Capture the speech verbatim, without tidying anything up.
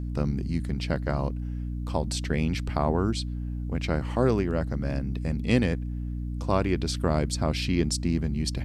them that you can check out called Strange Powers, which I heartily recommend. And in it, Claudia describes how she and Steven used to